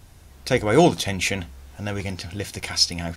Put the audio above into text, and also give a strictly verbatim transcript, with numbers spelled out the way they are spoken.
take away all the tension, and then we can lift the casting out.